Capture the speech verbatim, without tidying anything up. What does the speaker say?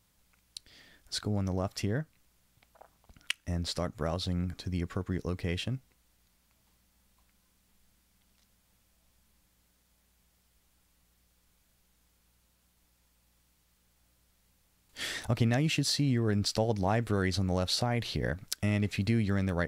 Let's go on the left here and start browsing to the appropriate location. Okay, now you should see your installed libraries on the left side here, and if you do, you're in the right